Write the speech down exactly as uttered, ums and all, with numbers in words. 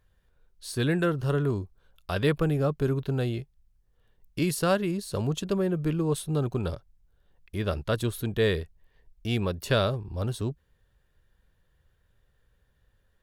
Cylinder ధరలు అదేపనిగా పెరుగుతున్నాయి. ఈ సారి సముచితమైన బిల్లు వస్తుందనుకున్నా, ఇదంతా చూస్తుంటే ఈ మధ్య మనసు